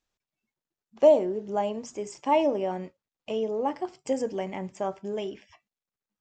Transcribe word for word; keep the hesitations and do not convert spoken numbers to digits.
Vo blames this failure on a lack of discipline and self-belief.